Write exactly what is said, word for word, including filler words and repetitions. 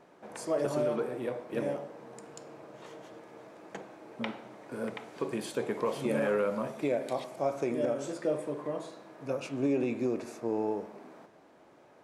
Slightly just higher. A little bit, yep, yep. Yeah. Uh, put the stick across from yeah. there, uh, Mike. Yeah, I, I think yeah, that's... Let's just go for a cross. That's really good for